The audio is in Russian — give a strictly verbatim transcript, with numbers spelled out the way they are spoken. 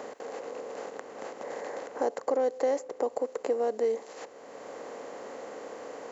открой тест покупки воды